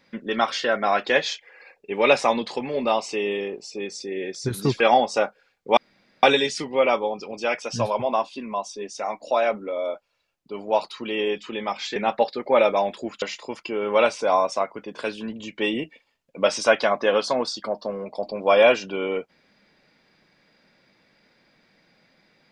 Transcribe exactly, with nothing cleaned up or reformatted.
les marchés à Marrakech. Et voilà, c'est un autre monde, hein, c'est c'est c'est Le c'est souk. différent. Ça, voilà, les souks, voilà, bon, on, on dirait que ça sort vraiment d'un film, hein, c'est c'est incroyable euh, de voir tous les tous les marchés, n'importe quoi là-bas. On trouve, je trouve que voilà, c'est un, c'est un côté très unique du pays. Bah, c'est ça qui est intéressant aussi quand on quand on voyage de